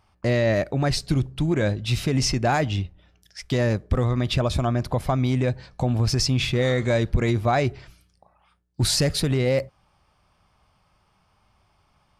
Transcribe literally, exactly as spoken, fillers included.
é, uma estrutura de felicidade, que é provavelmente relacionamento com a família, como você se enxerga e por aí vai, o sexo ele é